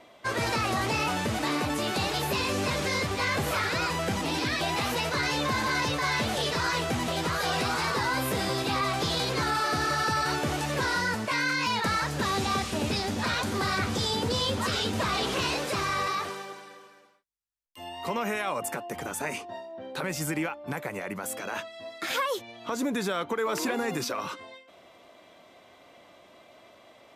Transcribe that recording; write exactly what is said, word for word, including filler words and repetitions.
この部屋を使ってください。試し刷りは中にありますから。はい。初めてじゃこれは知らないでしょう。